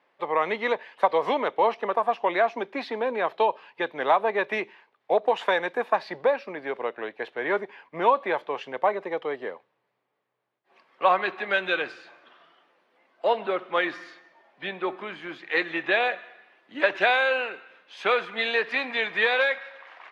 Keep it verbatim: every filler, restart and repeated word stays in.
Το προανήγγειλε, θα το δούμε πώς και μετά θα σχολιάσουμε τι σημαίνει αυτό για την Ελλάδα, γιατί όπως φαίνεται θα συμπέσουν οι δύο προεκλογικές περίοδοι με ό,τι αυτό συνεπάγεται για το Αιγαίο. Rahmetli Menderes on dört Mayıs bin dokuz yüz ellide yeter söz milletindir diyerek